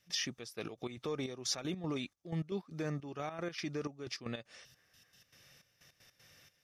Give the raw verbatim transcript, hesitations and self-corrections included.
și peste locuitorii Ierusalimului un duh de îndurare și de rugăciune.